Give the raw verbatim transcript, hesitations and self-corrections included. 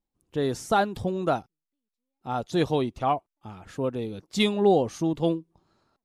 这三通的啊最后一条啊，说这个经络疏通